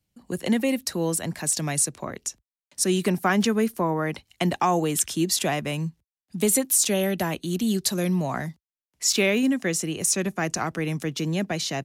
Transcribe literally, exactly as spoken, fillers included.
with innovative tools and customized support, so you can find your way forward and always keep striving. Visit strayer dot e d u to learn more. Strayer University is certified to operate in Virginia by S H E